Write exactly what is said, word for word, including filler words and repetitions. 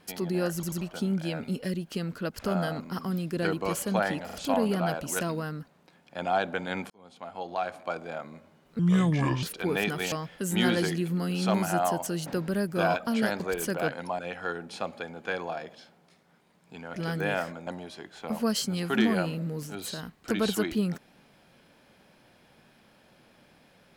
studio z B. Kingiem i Ericiem Claptonem, a oni grali piosenki, które ja napisałem. Miałam wpływ na to. Znaleźli w mojej muzyce coś dobrego, ale obcego dla nich. Właśnie w mojej muzyce. To bardzo piękne.